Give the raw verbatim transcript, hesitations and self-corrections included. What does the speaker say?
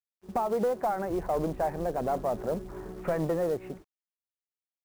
അപ്പൊ അവിടേക്കാണ് ഈ സൗബിൻ ഷാഹിറിന്റെ കഥാപാത്രം ഫ്രണ്ടിനെ രക്ഷിക്കുന്നത്.